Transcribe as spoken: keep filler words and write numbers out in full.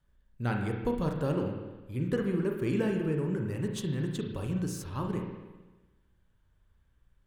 நான் எப்ப பார்த்தாலும் இன்டர்வியூல ஃபெயில் ஆயிருவேனோன்னு நெனச்சு நெனச்சு பயந்து சாவறேன்.